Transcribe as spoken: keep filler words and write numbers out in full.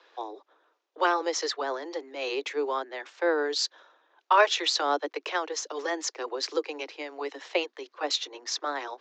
While Missus Welland and May drew on their furs, Archer saw that the Countess Olenska was looking at him with a faintly questioning smile.